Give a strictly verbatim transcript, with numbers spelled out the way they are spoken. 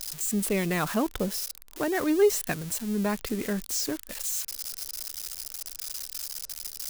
Since they are now helpless, why not release them and send them back to the Earth's surface?